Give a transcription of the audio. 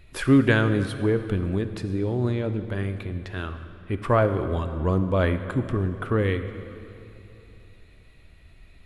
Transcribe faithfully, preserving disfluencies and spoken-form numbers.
threw down his whip and went to the only other bank in town, a private one run by Cooper and Craig.